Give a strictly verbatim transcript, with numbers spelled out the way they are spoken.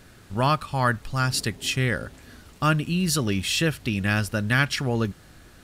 rock-hard plastic chair, uneasily shifting as the natural